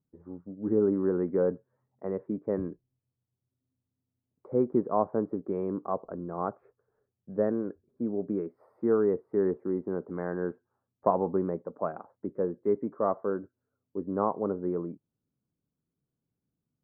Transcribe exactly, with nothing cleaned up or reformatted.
is really, really good. And if he can take his offensive game up a notch, then he will be a serious, serious reason that the Mariners probably make the playoffs, because J P Crawford was not one of the elite.